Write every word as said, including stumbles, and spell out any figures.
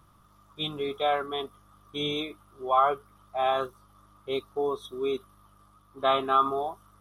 In retirement, he worked as a coach with Dynamo.